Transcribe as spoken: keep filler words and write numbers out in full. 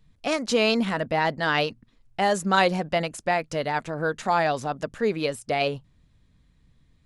Aunt Jane had a bad night, as might have been expected after her trials of the previous day.